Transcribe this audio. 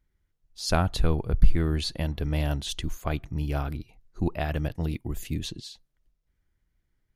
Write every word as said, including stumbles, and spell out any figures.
Sato appears and demands to fight Miyagi, who adamantly refuses.